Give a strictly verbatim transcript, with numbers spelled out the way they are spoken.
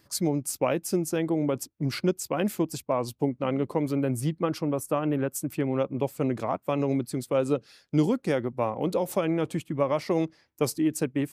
Maximum zwei Zinssenkungen bei im Schnitt zweiundvierzig Basispunkten angekommen sind, dann sieht man schon, was da in den letzten vier Monaten doch für eine Gratwanderung bzw. eine Rückkehr war. Und auch vor allem natürlich die Überraschung, dass die E Z B